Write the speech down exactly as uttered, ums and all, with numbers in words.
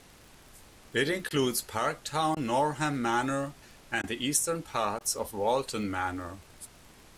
It includes Parktown, Norham Manor and the eastern parts of Walton Manor.